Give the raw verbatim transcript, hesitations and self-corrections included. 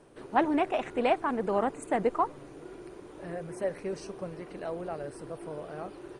وهل هناك اختلاف عن الدورات السابقة؟ مساء الخير، شكرا لك الأول على الاستضافة الرائعة.